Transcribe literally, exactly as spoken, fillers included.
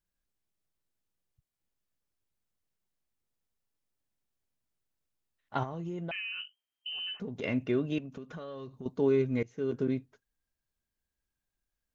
Ở game đó thuộc dạng kiểu game tuổi thơ của tôi ngày xưa tôi